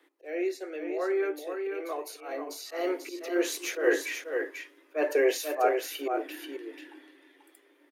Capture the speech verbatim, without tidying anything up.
There is a memorial to him outside Saint Peter's Church, Peter's feud.